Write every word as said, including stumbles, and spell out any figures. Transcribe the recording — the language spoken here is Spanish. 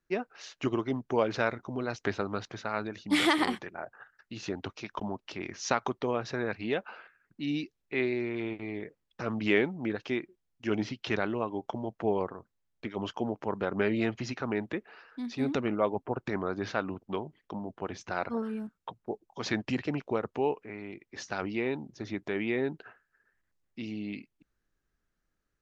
yo creo que puedo alzar como las pesas más pesadas del gimnasio desde la, y siento que como que saco toda esa energía y eh, también, mira que yo ni siquiera lo hago como por, digamos, como por verme bien físicamente, sino Ujú, también lo hago por temas de salud, ¿no? Como por estar, obvio. como, o sentir que mi cuerpo eh, está bien, se siente bien y,